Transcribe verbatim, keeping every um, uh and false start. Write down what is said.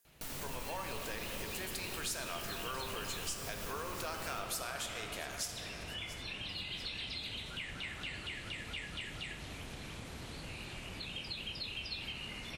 For Memorial Day, get fifteen percent off your Burrow purchase at burrow.com slash ACAST.